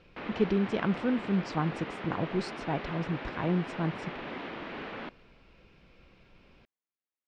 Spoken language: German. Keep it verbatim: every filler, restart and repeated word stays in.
den sie am fünfundzwanzigsten August zweitausenddreiundzwanzig